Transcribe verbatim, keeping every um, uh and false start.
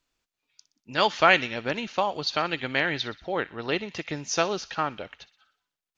No finding of any fault was found in Gomery's report relating to Kinsella's conduct.